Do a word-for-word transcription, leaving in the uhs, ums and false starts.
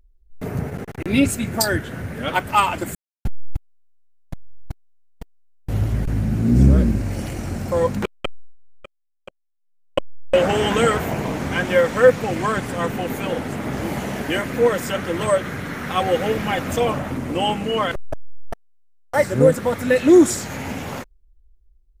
It needs to be purged. Yep. I, uh, the For the whole earth, and their hurtful words are fulfilled. Therefore, said the Lord, I will hold my tongue no more. Right, the Lord's about to let loose.